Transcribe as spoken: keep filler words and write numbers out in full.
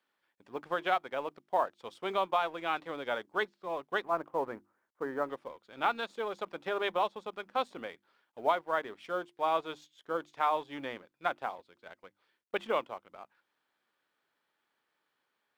If they're looking for a job, they got to look the part. So swing on by Leon Tailoring. They got a great, great line of clothing for your younger folks. And not necessarily something tailor-made, but also something custom-made. A wide variety of shirts, blouses, skirts, towels, you name it. Not towels exactly, but you know what I'm talking about.